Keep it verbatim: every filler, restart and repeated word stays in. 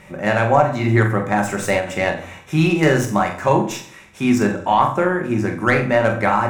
And I wanted you to hear from Pastor Sam Chan. He is my coach. He's an author. He's a great man of God.